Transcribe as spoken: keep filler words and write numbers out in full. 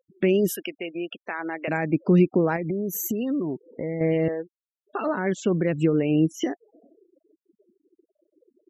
penso que teria que estar na grade curricular de ensino, é, falar sobre a violência,